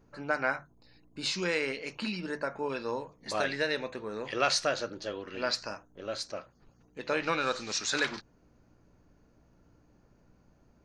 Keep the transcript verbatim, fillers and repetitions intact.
dana, pisue ekilibretako edo, estabilitate emoteko edo. Elasta esaten txagurri. Elasta. Elasta. Eta hori non erotzen duzu, zelekut.